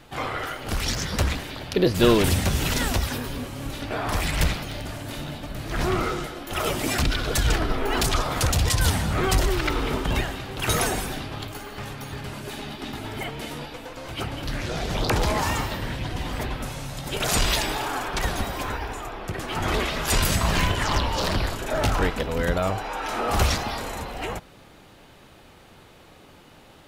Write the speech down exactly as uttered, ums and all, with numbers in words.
Look at this dude. Freaking weirdo.